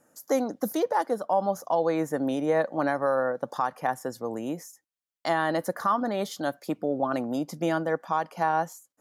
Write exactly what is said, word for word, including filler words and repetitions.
thing, the feedback is almost always immediate whenever the podcast is released. And it's a combination of people wanting me to be on their podcast,